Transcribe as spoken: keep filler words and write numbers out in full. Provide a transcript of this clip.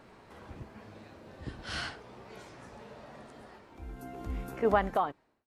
คือวันก่อน